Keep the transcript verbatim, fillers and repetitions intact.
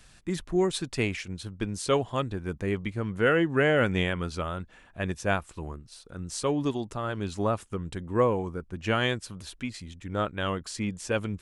These poor cetaceans have been so hunted that they have become very rare in the Amazon and its affluents, and so little time is left them to grow that the giants of the species do not now exceed seven